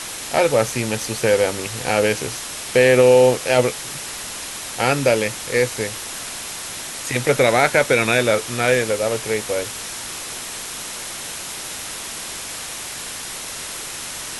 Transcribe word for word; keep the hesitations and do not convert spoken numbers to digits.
Algo así me sucede a mí a veces. Pero, hab- ándale, ese. Siempre trabaja, pero nadie, la- nadie le daba el crédito a él.